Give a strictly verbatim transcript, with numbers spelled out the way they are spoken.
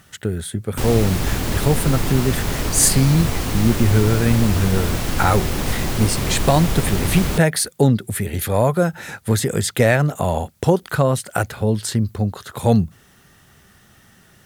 Vorstöße bekommen. Ich hoffe natürlich, Sie, liebe Hörerinnen und Hörer, auch. Wir sind gespannt auf Ihre Feedbacks und auf Ihre Fragen, die Sie uns gerne an podcast at holcim punkt com